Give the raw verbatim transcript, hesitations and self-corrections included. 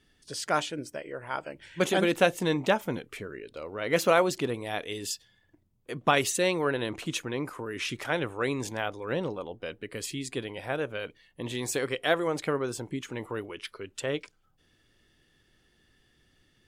discussions that you're having. But, and, but it's, that's an indefinite period, though, right? I guess what I was getting at is by saying we're in an impeachment inquiry, she kind of reins Nadler in a little bit because he's getting ahead of it. And she can say, okay, everyone's covered by this impeachment inquiry, which could take